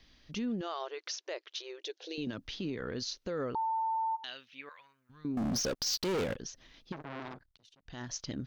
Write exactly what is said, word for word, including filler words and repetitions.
Do not expect you to clean up here as thoroughly as you have your own rooms upstairs, he remarked as she passed him.